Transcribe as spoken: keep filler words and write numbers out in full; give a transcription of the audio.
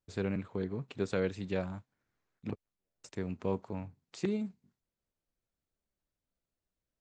cero en el juego. Quiero saber si ya lo jugaste un poco. Sí,